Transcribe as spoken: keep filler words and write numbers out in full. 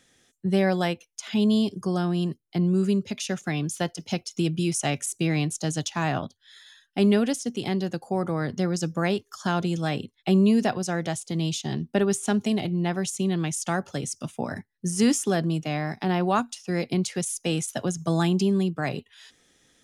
They're like tiny, glowing, and moving picture frames that depict the abuse I experienced as a child. I noticed at the end of the corridor there was a bright, cloudy light. I knew that was our destination, but it was something I'd never seen in my star place before. Zeus led me there, and I walked through it into a space that was blindingly bright.